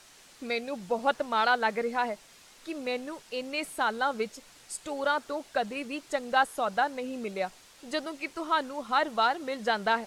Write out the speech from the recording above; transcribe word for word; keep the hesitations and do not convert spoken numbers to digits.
ਮੈਨੂੰ ਬਹੁਤ ਮਾੜਾ ਲੱਗ ਰਿਹਾ ਹੈ ਕੀ ਮੈਨੂੰ ਇੰਨੇ ਸਾਲਾਂ ਵਿੱਚ ਸਟੋਰਾਂ ਤੋਂ ਕਦੇ ਵੀ ਚੰਗਾ ਸੌਦਾ ਨਹੀਂ ਮਿਲਿਆ ਜਦੋਂ ਕੀ ਤੁਹਾਨੂੰ ਹਰ ਵਾਰ ਮਿਲ ਜਾਂਦਾ ਹੈ।